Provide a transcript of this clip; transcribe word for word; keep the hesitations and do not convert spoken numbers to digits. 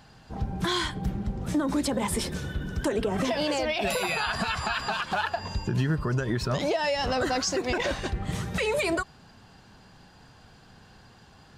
Não curte abraços. Tô ligada. Did you record that yourself? Yeah, yeah, that was actually me. Bem-vindo.